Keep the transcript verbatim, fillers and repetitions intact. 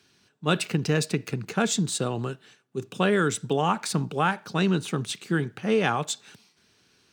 Much contested concussion settlement with players block some black claimants from securing payouts